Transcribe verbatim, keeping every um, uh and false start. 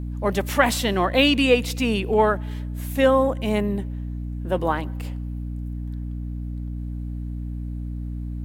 or depression or A D H D or fill in the blank.